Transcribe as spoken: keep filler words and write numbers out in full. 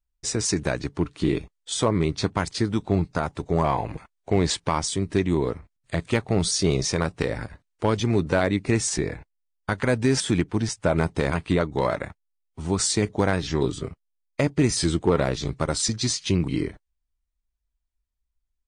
Necessidade porque, somente a partir do contato com a alma, com o espaço interior, é que a consciência na Terra pode mudar e crescer. Agradeço-lhe por estar na Terra aqui agora. Você é corajoso. É preciso coragem para se distinguir.